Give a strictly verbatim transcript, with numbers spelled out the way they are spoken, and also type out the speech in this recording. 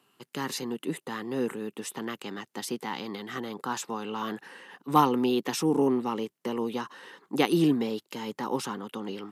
kärsinyt yhtään nöyryytystä näkemättä sitä ennen hänen kasvoillaan valmiita surunvalitteluja ja ilmeikkäitä osanoton ilmoja.